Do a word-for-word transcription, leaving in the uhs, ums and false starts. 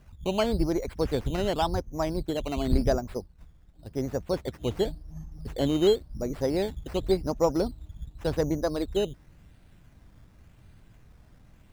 pemain diberi exposure. Sebenarnya ramai pemain ni tidak pernah main liga langsung. Okay, ini the first exposure. Anyway, bagi saya, it's okay, no problem. So, saya minta mereka